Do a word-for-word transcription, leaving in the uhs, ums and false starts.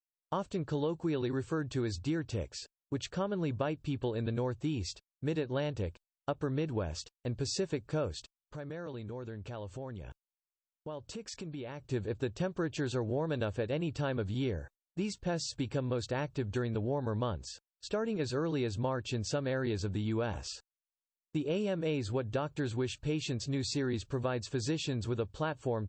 often colloquially referred to as deer ticks, which commonly bite people in the Northeast, Mid-Atlantic, Upper Midwest, and Pacific Coast, primarily Northern California. While ticks can be active if the temperatures are warm enough at any time of year, these pests become most active during the warmer months, starting as early as March in some areas of the U S The A M A's What Doctors Wish Patients Knew series provides physicians with a platform